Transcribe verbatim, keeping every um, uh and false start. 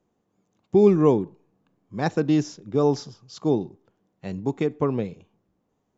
Poole Road Methodist Girls' School and Bukit Purmei